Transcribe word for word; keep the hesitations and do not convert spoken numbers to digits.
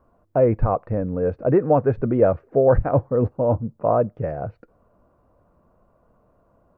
a top ten list. I didn't want this to be a four hour long podcast.